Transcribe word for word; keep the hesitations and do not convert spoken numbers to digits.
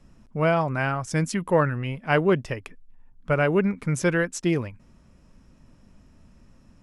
Well, now, since you corner me, I would take it, but I wouldn't consider it stealing.